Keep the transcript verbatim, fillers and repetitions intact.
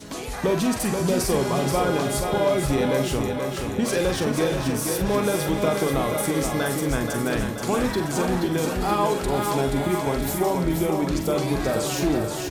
Logistic mess up and violence spoiled the election. This election get the smallest voter turnout since nineteen ninety-nine. Only twenty-seven million out of ninety-three point four million registered voters show.